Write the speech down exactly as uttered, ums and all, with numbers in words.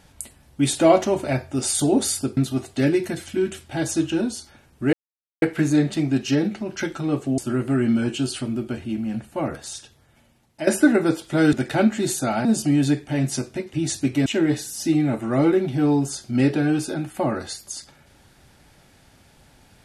We start off at the source, that ends with delicate flute passages representing the gentle trickle of water the river emerges from the Bohemian forest. As the river flows the countryside, his music paints a piece begins a picturesque scene of rolling hills, meadows and forests.